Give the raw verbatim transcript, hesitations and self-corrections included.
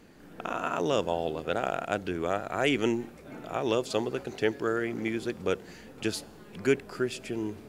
I love all of it. I, I do. I, I even I love some of the contemporary music, but just good Christian